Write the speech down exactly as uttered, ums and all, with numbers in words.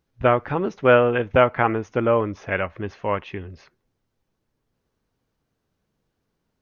Thou comest well if thou comest alone, said of misfortunes.